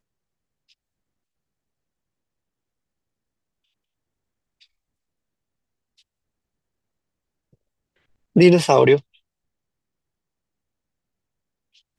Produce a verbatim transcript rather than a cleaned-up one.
Dinosaurio.